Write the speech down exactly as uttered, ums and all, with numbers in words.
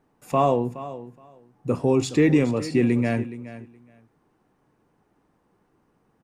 Foul! The whole stadium was yelling and